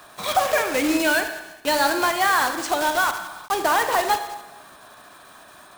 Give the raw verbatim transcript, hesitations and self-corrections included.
헐, 웬열? 야, 나는 말이야, 우리 전화가, 아니, 나를 닮았,